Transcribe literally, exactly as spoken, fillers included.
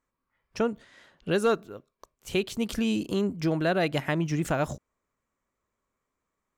چون رضا تکنیکلی این جمله رو اگه همینجوری فقط